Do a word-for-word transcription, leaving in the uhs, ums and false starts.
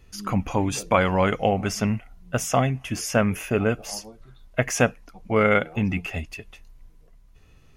Composed by Roy Orbison, assigned to Sam Phillips, except where indicated.